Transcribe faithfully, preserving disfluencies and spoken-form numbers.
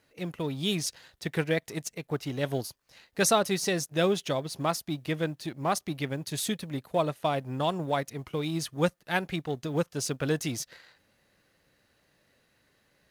employees to correct its equity levels. Cosatu says those jobs must be given to must be given to suitably qualified non-white employees with and people with disabilities.